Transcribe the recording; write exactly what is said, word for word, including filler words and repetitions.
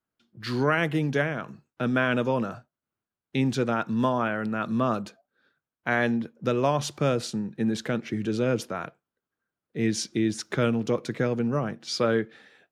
dragging down a man of honor into that mire and that mud. And the last person in this country who deserves that is is Colonel Doctor Kelvin Wright. So